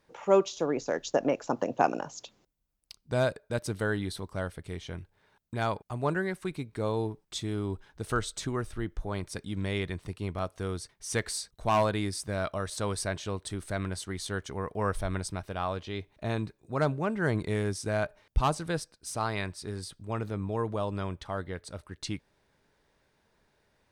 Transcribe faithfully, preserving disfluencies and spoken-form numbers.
approach to research that makes something feminist. That that's a very useful clarification. Now, I'm wondering if we could go to the first two or three points that you made in thinking about those six qualities that are so essential to feminist research or, or a feminist methodology. And what I'm wondering is that positivist science is one of the more well-known targets of critique.